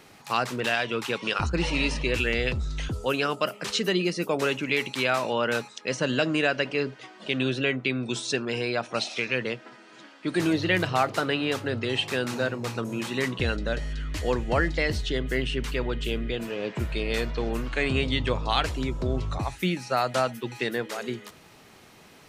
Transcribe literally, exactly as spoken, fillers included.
हाथ मिलाया, जो कि अपनी आखिरी सीरीज़ खेल रहे हैं, और यहाँ पर अच्छी तरीके से कॉन्ग्रेचुलेट किया। और ऐसा लग नहीं रहा था कि कि न्यूजीलैंड टीम गुस्से में है या फ्रस्ट्रेटेड है, क्योंकि न्यूजीलैंड हारता नहीं है अपने देश के अंदर, मतलब न्यूजीलैंड के अंदर, और वर्ल्ड टेस्ट चैम्पियनशिप के वो चैम्पियन रह चुके हैं। तो उनका ये जो हार थी वो काफ़ी ज़्यादा दुख देने वाली